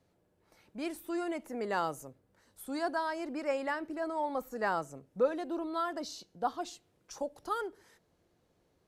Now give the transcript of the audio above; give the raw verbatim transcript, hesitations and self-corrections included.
Bir su yönetimi lazım. Suya dair bir eylem planı olması lazım. Böyle durumlarda daha çoktan